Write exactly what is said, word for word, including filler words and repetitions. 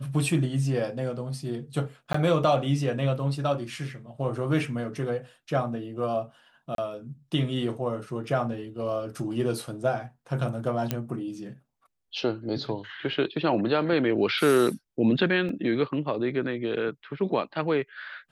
不去理解那个东西，就还没有到理解那个东西到底是什么，或者说为什么有这个这样的一个呃定义，或者说这样的一个主义的存在，他可能更完全不理解。是没错，就是就像我们家妹妹，我是我们这边有一个很好的一个那个图书馆，他会